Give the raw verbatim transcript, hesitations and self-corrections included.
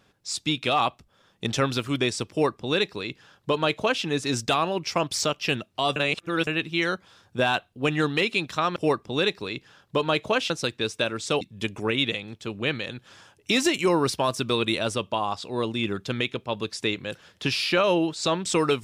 speak up in terms of who they support politically. But my question is, is Donald Trump such an other candidate here that when you're making comment support politically, but my questions like this that are so degrading to women, is it your responsibility as a boss or a leader to make a public statement to show some sort of